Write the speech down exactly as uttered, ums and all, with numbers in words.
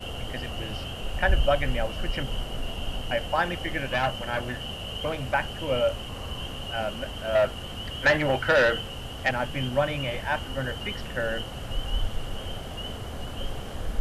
because it was kind of bugging me. I was switching. I finally figured it out when I was going back to a, a, a manual curve, and I've been running a afterburner fixed curve